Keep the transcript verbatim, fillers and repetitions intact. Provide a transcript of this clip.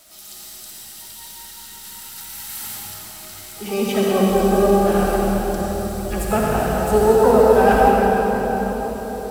Gente, agora eu vou colocar as batatas. Eu vou colocar